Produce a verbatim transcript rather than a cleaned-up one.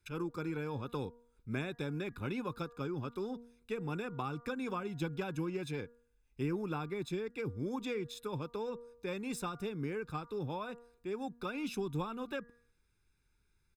શરૂ કરી રહ્યો હતો. મેં તેમને ઘણી વખત કહ્યું હતું કે મને બાલ્કનીવાળી જગ્યા જોઈએ છે. એવું લાગે છે કે હું જે ઇચ્છતો હતો તેની સાથે મેળ ખાતું હોય તેવું કંઈ શોધવાનો તે